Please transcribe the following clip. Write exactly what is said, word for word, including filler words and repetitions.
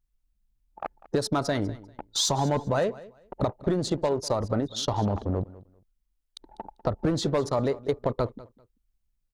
त्यसमा चाहिँ सहमत भए र प्रिन्सिपल सर पनि सहमत हुनु। तर प्रिन्सिपल सरले एकपटक